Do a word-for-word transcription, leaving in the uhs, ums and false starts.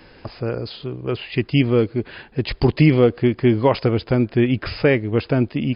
associativa, desportiva, que, que gosta bastante e que segue bastante e